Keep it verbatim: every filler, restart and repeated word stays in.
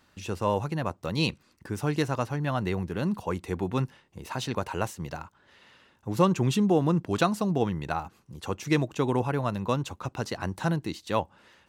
주셔서 확인해 봤더니 그 설계사가 설명한 내용들은 거의 대부분 사실과 달랐습니다. 우선 종신보험은 보장성 보험입니다. 저축의 목적으로 활용하는 건 적합하지 않다는 뜻이죠.